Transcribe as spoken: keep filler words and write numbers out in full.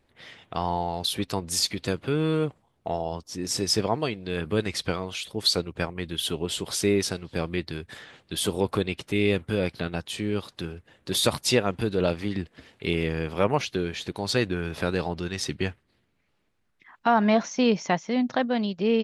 Ensuite, on discute un peu. On- c'est c'est vraiment une bonne expérience, je trouve. Ça nous permet de se ressourcer, ça nous permet de, de se reconnecter un peu avec la nature, de, de sortir un peu de la ville. Et euh, vraiment, je te, je te conseille de faire des randonnées, c'est bien. Ah, merci, ça c'est une très bonne idée.